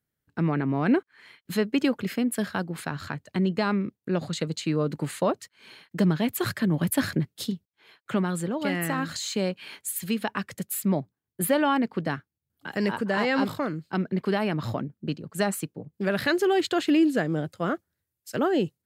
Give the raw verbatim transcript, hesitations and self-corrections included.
המון המון, ובדיוק לפעמים צריכה גופה אחת. אני גם לא חושבת שיהיו עוד גופות, גם הרצח כאן הוא רצח נקי, כלומר זה לא כן. רצח שסביב האקט עצמו, זה לא הנקודה. הנקודה היא המכון. הנקודה היא המכון, בדיוק, זה הסיפור. ולכן זה לא אשתו של אילזהיימר, את רואה? זה לא היא.